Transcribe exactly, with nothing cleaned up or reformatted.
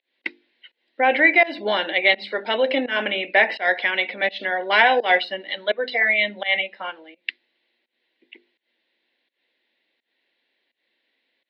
Rodriguez won against Republican nominee Bexar County Commissioner Lyle Larson and Libertarian Lanny Connolly.